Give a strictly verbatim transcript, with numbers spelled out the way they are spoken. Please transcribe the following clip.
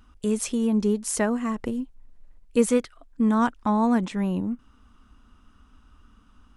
Is he indeed so happy? Is it not all a dream?